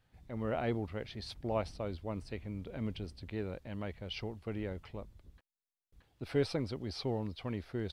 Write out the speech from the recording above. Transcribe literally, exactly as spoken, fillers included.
and we're able to actually splice those one second images together and make a short video clip. The first things that we saw on the twenty-first